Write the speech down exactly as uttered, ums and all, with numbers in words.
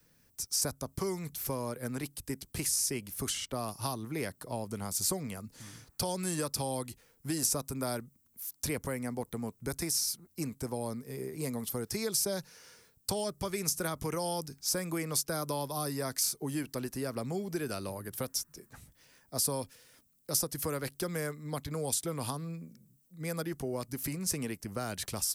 sätta punkt för en riktigt pissig första halvlek av den här säsongen. Mm. Ta nya tag, visa att den där tre poängen borta mot Betis inte var en engångsföreteelse. Ta ett par vinster här på rad, sen gå in och städa av Ajax och gjuta lite jävla mod i det där laget. För att, alltså, jag satt i förra veckan med Martin Åslund och han menade ju på att det finns ingen riktig världsklass